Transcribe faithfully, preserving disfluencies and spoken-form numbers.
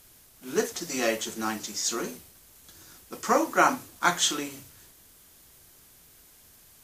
lived to the age of ninety-three. The programme actually